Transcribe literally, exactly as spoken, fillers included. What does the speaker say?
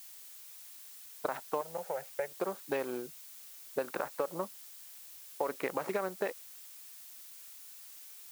trastornos o espectros del, del trastorno, porque básicamente